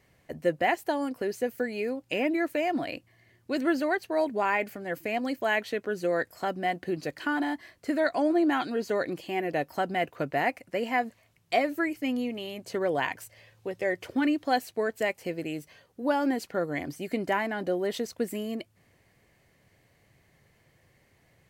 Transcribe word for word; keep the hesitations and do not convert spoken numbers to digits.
the best all-inclusive for you and your family. With resorts worldwide, from their family flagship resort, Club Med Punta Cana, to their only mountain resort in Canada, Club Med Quebec, they have everything you need to relax. With their twenty plus sports activities, wellness programs, you can dine on delicious cuisine,